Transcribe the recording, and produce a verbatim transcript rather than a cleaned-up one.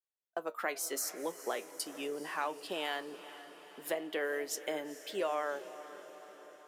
of a crisis look like to you, and how can vendors and P R